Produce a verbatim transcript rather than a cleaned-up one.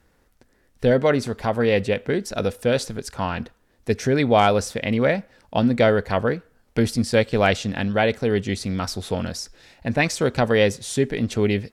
Therabody's Recovery Air jet boots are the first of its kind. They're truly wireless for anywhere, on-the-go recovery, boosting circulation and radically reducing muscle soreness. And thanks to Recovery Air's super intuitive